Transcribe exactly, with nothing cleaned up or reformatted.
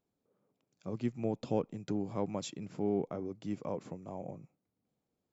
I'll give more thought into how much info I will give out from now on